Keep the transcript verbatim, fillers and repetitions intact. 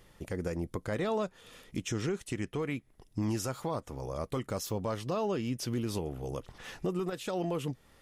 никогда не покоряла и чужих территорий не захватывала, а только освобождала и цивилизовывала. Но для начала можем